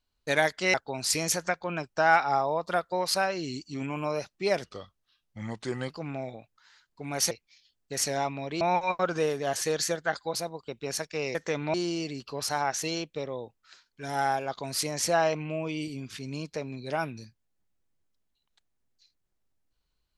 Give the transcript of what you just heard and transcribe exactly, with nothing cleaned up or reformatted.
¿Será que la conciencia está conectada a otra cosa y, y uno no despierta? Uno tiene como, como ese que se va a morir de, de hacer ciertas cosas porque piensa que te morir y cosas así, pero la, la conciencia es muy infinita y muy grande.